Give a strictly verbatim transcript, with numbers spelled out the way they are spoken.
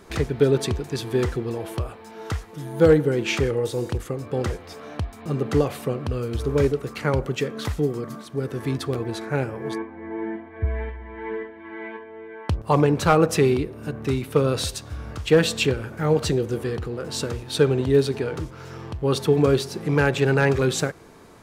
capability that this vehicle will offer. Very, very sheer horizontal front bonnet and the bluff front nose, the way that the cowl projects forward is where the V twelve is housed. Our mentality at the first gesture outing of the vehicle, let's say, so many years ago, was to almost imagine an Anglo-Saxon